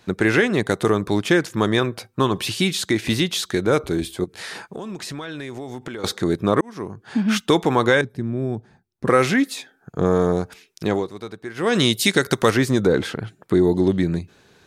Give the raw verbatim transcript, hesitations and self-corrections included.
напряжение, которое он получает в момент, ну, ну психическое, физическое, да, то есть вот он максимально его выплескивает наружу, угу. что помогает ему прожить э, вот, вот это переживание и идти как-то по жизни дальше, по его глубинной.